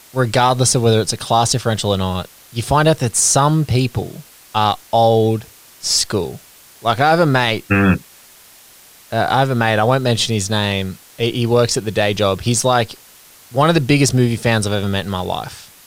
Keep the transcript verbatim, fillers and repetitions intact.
regardless of whether it's a class differential or not, you find out that some people are old school. Like I have a mate, mm. uh, I have a mate, I won't mention his name. He, he works at the day job. He's like one of the biggest movie fans I've ever met in my life.